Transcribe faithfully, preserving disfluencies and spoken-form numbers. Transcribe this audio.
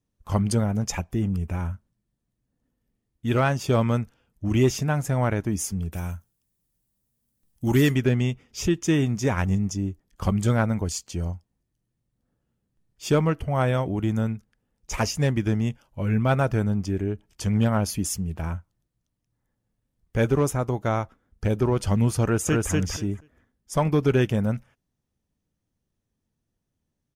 검증하는 잣대입니다. 이러한 시험은 우리의 신앙생활에도 있습니다. 우리의 믿음이 실제인지 아닌지 검증하는 것이지요. 시험을 통하여 우리는 자신의 믿음이 얼마나 되는지를 증명할 수 있습니다. 베드로 사도가 베드로 전후서를 쓸 당시 성도들에게는